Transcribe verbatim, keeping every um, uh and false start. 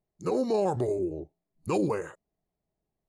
No marble. Nowhere.